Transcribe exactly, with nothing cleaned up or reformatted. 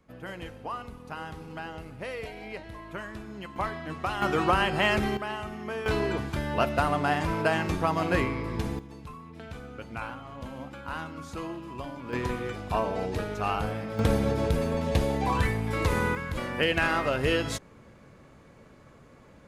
Turn it one time round, hey, turn your partner by the right hand round, move, left Allemande and promenade. But now I'm so lonely all the time. Hey, now the head's